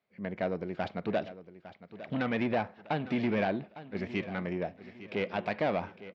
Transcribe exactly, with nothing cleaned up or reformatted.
mercado del gas natural. Una medida antiliberal, es decir, una medida que atacaba